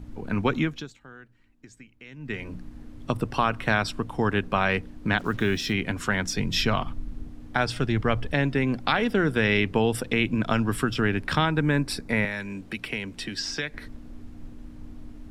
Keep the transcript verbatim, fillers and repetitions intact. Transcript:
And what you've just heard is the ending of the podcast recorded by Matt Ragushi and Francine Shaw. As for the abrupt ending, either they both ate an unrefrigerated condiment and became too sick,